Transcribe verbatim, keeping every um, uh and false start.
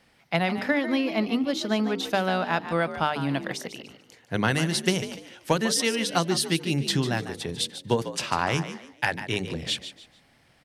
And I'm currently an English language fellow at Burapha University. And my name is Vic. For this series, I'll be speaking two languages, both Thai and English.